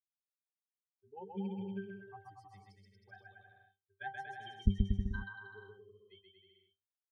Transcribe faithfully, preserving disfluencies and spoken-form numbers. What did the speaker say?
The more people that participate well, the better it is at the world will be.